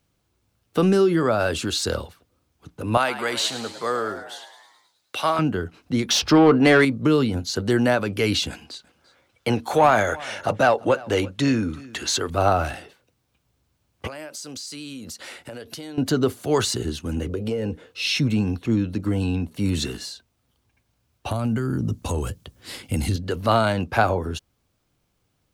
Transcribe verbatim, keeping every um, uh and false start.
Familiarize yourself with the migration of birds. Ponder the extraordinary brilliance of their navigations. Inquire about what they do to survive. Plant some seeds and attend to the forces when they begin shooting through the green fuses. Ponder the poet and his divine powers